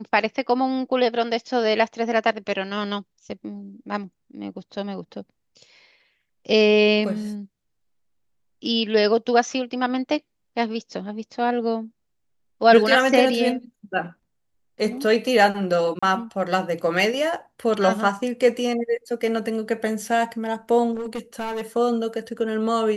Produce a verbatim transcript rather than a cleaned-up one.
Parece como un culebrón de esto de las tres de la tarde, pero no, no. Se- mm, vamos, me gustó, me gustó. Pues Em, y luego tú así últimamente, ¿qué has visto? ¿Has visto algo? ¿O yo alguna últimamente no estoy serie? viendo nada. ¿No? Estoy tirando más Mm. por las de comedia, por lo Ajá. fácil que tiene esto que no tengo que pensar, que me las pongo, que está de fondo, que estoy con el móvil